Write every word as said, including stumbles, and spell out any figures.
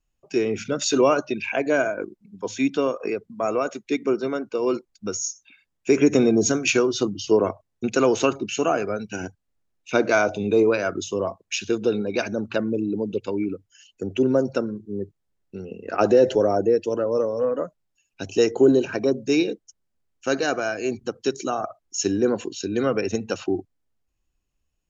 يعني في نفس الوقت الحاجة بسيطة هي مع الوقت بتكبر زي ما انت قلت. بس فكرة ان الانسان مش هيوصل بسرعة، انت لو وصلت بسرعة يبقى انت فجأة هتقوم جاي واقع بسرعة، مش هتفضل النجاح ده مكمل لمدة طويلة. لكن طول ما انت م- م- عادات ورا عادات ورا ورا ورا ورا، هتلاقي كل الحاجات ديت فجأة بقى انت بتطلع سلمة فوق سلمة، بقيت انت فوق.